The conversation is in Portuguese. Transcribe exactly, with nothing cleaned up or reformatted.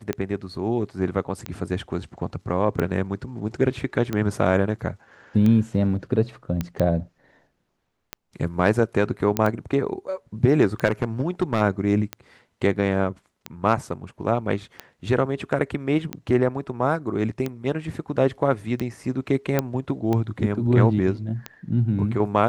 depender dos outros, ele vai conseguir fazer as coisas por conta própria, né? É muito, muito gratificante mesmo essa área, né, cara? Sim, sim, é muito gratificante, cara. É mais até do que o magro, porque, o- beleza, o cara que é muito magro e ele quer ganhar massa muscular, mas geralmente o cara que mesmo que ele é muito magro, ele tem menos dificuldade com a vida em si do que quem é muito gordo, quem é, Muito quem é gordinho, obeso. né? Porque Uhum. o magro